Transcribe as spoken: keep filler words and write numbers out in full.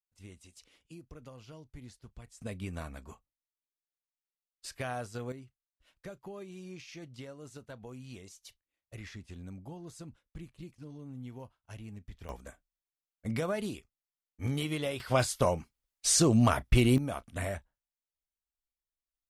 ответить и продолжал переступать с ноги на ногу. «Сказывай, какое еще дело за тобой есть?» — решительным голосом прикрикнула на него Арина Петровна. «Говори, не виляй хвостом, с ума переметная!»